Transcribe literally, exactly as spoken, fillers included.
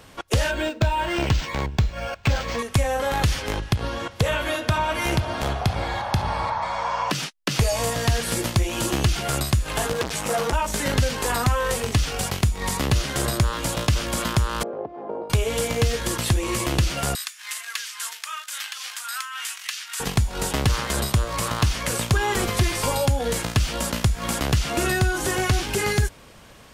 Everybody come together. Everybody dance with me and let's get lost in the night. In between, there is no other mind. 'Cause when it takes hold,